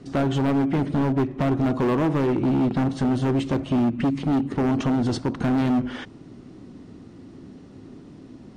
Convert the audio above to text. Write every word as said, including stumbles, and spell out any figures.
Także mamy piękny obiekt, park na Kolorowej i tam chcemy zrobić taki piknik połączony ze spotkaniem